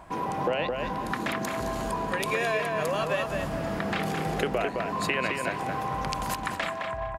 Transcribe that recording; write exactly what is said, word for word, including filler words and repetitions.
Right? Right? Pretty good. I love it. Goodbye. Goodbye. See you next time.